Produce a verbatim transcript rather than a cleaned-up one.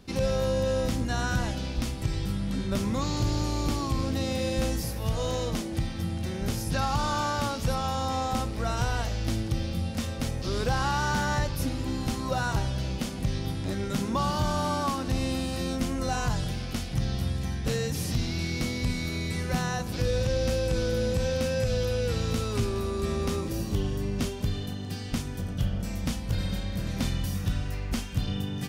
Night, the moon is full and the stars are bright, but eye to eye in the morning light, they see right